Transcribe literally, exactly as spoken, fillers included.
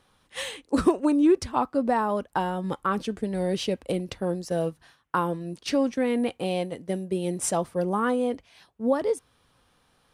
when you talk about um, entrepreneurship in terms of um, children and them being self-reliant, what is